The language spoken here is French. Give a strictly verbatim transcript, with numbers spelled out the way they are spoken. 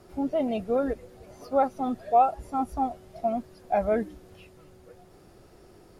Fontaine-les-Gaules, soixante-trois, cinq cent trente à Volvic